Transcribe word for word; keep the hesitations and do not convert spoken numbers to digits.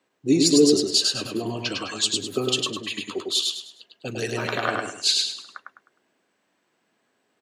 These lizards have large eyes with vertical pupils, and they lack eyelids.